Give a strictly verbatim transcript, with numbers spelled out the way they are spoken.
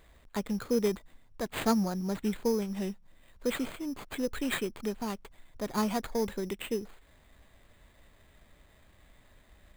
I concluded that someone must be fooling her, for she seemed to appreciate the fact that I had told her the truth.